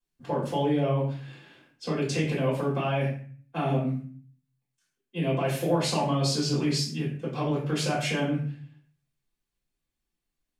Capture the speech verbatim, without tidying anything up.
portfolio sort of taken over by, um, you know, by force almost, is at least the public perception.